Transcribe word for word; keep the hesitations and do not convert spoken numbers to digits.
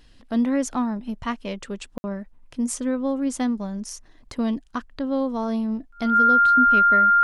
under his arm a package which bore considerable resemblance to an octavo volume enveloped in paper.